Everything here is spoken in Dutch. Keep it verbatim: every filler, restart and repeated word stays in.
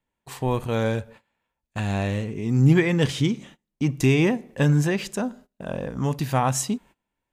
voor uh, uh, nieuwe energie, ideeën, inzichten, uh, motivatie.